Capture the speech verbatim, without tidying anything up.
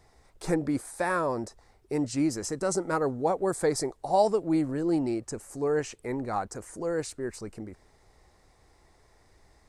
can be found in Jesus. It doesn't matter what we're facing. All that we really need to flourish in God, to flourish spiritually, can be